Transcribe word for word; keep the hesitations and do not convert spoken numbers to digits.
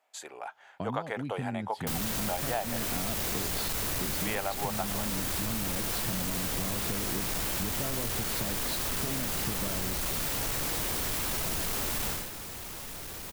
joka kertoi hänen kokemuksistaan jääkärinä. Vielä vuonna